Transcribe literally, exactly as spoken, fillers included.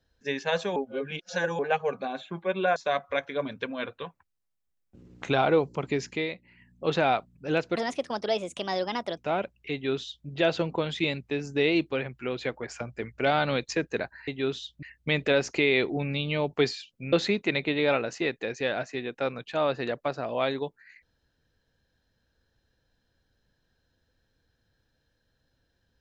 De esas o cero, la jornada súper larga, está prácticamente muerto. Claro, porque es que, o sea, las personas que, como tú lo dices, que madrugan a trotar, ellos ya son conscientes de, y por ejemplo, se acuestan temprano, etcétera. Ellos, mientras que un niño, pues, no, sí, tiene que llegar a las siete, hacia, hacia ya trasnochado, hacia ya pasado algo.